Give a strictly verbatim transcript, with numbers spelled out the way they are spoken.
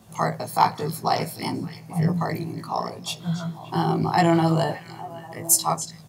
part a fact of life and if you're partying in college. Um, I don't know that it's talked